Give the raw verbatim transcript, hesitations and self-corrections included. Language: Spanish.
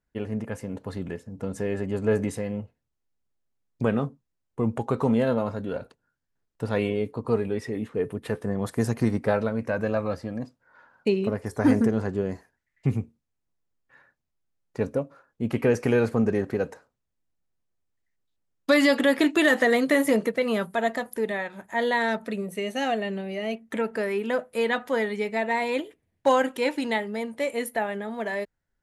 y las indicaciones posibles. Entonces ellos les dicen, bueno, por un poco de comida les vamos a ayudar. Entonces ahí el cocodrilo dice, hijo de pucha, tenemos que sacrificar la mitad de las raciones Sí. para que esta gente nos ayude, ¿cierto? ¿Y qué crees que le respondería el pirata? Pues yo creo que el pirata la intención que tenía para capturar a la princesa o a la novia de Crocodilo era poder llegar a él porque finalmente estaba enamorado